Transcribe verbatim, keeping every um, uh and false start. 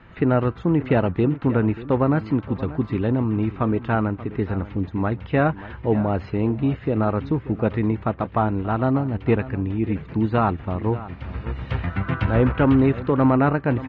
fianaratsoa ny fiarabe mitondra ny fitaovana sy ny kojakoja ilaina amin'ny fametrahana ny tetezana vonjimaika ao mazengy fianaratsoa vokatry ny fahatapahan'ny lalana nateraky ny rivodoza Alvaro. Naemitra amin'ny fotoana manaraka ny